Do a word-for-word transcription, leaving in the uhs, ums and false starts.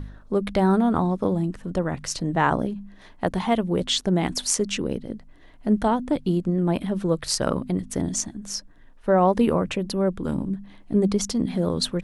looked down on all the length of the Rexton Valley, at the head of which the manse was situated, and thought that Eden might have looked so in its innocence, for all the orchards were abloom, and the distant hills were